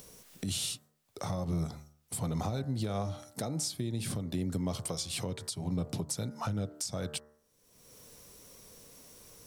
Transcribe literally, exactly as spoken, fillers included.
Ich habe vor einem halben Jahr ganz wenig von dem gemacht, was ich heute zu hundert Prozent meiner Zeit